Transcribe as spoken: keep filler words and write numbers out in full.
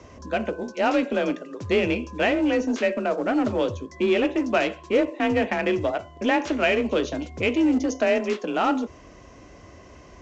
గంటకు యాభై కిలోమీటర్లు. దీనిని డ్రైవింగ్ లైసెన్స్ లేకుండా కూడా నడపవచ్చు. ఈ electric bike app hanger handle bar, relaxed riding position, eighteen inches tyre with large